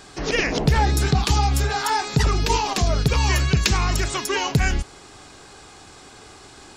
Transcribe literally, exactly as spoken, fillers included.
Yeah, gang to the arm, to the ass, to the war. Look in the sky, it's a real M.